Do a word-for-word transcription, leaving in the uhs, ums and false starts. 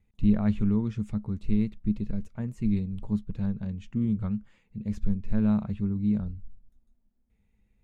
Die Archäologische Fakultät bietet als einzige in Großbritannien einen Studiengang in experimenteller Archäologie an.